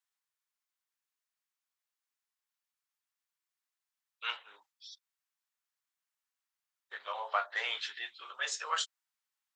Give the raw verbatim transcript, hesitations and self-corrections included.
Uhum. Pegar uma patente ali e tudo, mas eu acho